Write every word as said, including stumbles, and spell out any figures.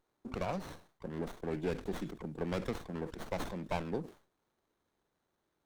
con los proyectos y te comprometes con lo que estás contando,